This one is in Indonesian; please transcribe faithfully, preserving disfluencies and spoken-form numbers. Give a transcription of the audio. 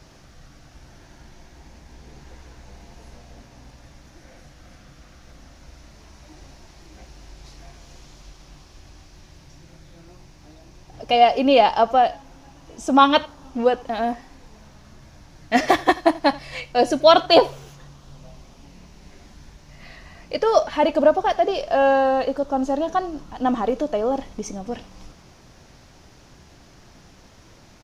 Kayak ini ya, apa, semangat buat uh. suportif. Itu hari keberapa Kak tadi uh, ikut konsernya? Kan enam hari tuh Taylor di Singapura.